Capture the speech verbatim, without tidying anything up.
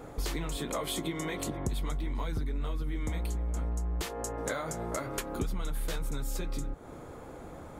Swino steht auf, schicki Mickey. Ich mag die Mäuse genauso wie Mickey. Ja, ja, grüß meine Fans in der City.